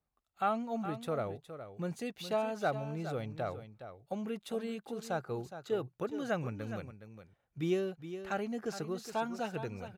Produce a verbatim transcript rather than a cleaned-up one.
आं अमृतसराव मोनसे फिसा जामुंनि जइन्टआव अमृतसरी कुलचाखौ जोबोद मोजां मोनदोंमोन। बेयो थारैनो गोसोखौ स्रां जाहोदोंमोन।